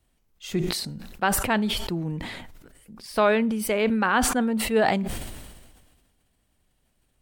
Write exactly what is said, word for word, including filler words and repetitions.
schützen? Was kann ich tun? Sollen dieselben Maßnahmen für ein